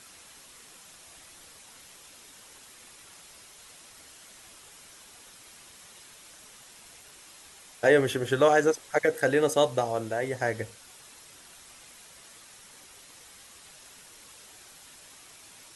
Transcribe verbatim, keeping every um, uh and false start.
ايوه، مش مش اللي هو عايز اسمع حاجه تخليني اصدع ولا اي حاجه.